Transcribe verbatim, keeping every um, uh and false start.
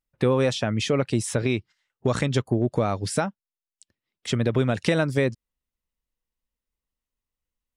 תיאוריה שהמשעול הקיסרי הוא אכן ג'קורוקו הארוסה. כשמדברים על קלנבד,